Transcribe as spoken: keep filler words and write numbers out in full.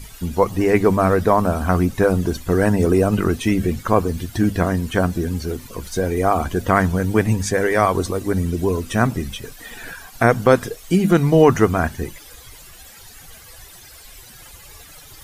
what Diego Maradona, how he turned this perennially underachieving club into two-time champions of, of Serie A at a time when winning Serie A was like winning the World Championship. Uh, but even more dramatic,